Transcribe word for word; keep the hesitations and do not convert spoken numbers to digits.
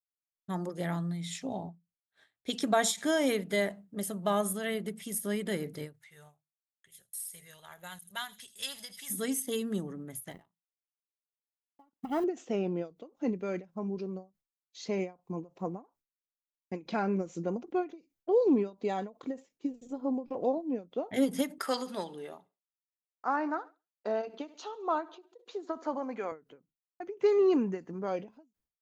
Hamburger anlayışı o. Peki başka evde mesela bazıları evde pizzayı da evde yapıyor. Güzel seviyorlar. Ben ben pi- evde pizzayı sevmiyorum mesela. Ben de sevmiyordum. Hani böyle hamurunu şey yapmalı falan. Hani kendin hazırlamalı. Böyle olmuyordu yani. O klasik pizza hamuru olmuyordu. Evet, hep kalın oluyor. Aynen. Ee, geçen markette pizza tavanı gördüm. Ha, bir deneyeyim dedim böyle.